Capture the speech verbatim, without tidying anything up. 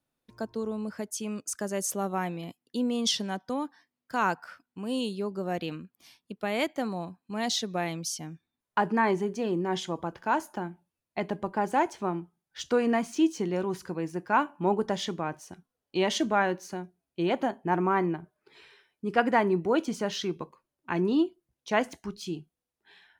которую мы хотим сказать словами, и меньше на то, как мы ее говорим. И поэтому мы ошибаемся. Одна из идей нашего подкаста – это показать вам, что и носители русского языка могут ошибаться. И ошибаются. И это нормально. Никогда не бойтесь ошибок. Они – часть пути.